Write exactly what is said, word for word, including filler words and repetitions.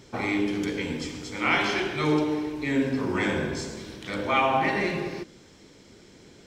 gave to the ancients. And I should note in parentheses that while many